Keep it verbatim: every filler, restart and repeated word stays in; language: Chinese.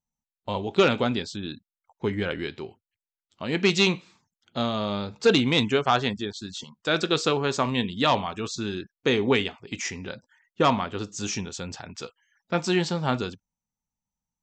呃，我个人的观点是会越来越多啊，因为毕竟呃这里面你就会发现一件事情，在这个社会上面，你要么就是被喂养的一群人，要么就是资讯的生产者，但资讯生产者